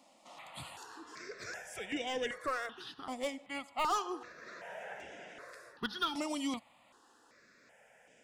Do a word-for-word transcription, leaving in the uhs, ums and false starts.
So you already crying, I hate this house. But you know, man, when you was